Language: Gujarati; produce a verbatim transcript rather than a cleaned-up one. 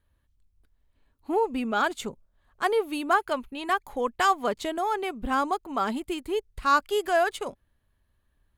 હું બીમાર છું અને વીમા કંપનીના ખોટા વચનો અને ભ્રામક માહિતીથી થાકી ગયો છું.